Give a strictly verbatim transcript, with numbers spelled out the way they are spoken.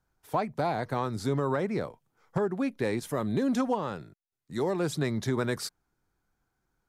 Fight Back on Zoomer Radio. Heard weekdays from noon to one. You're listening to an ex-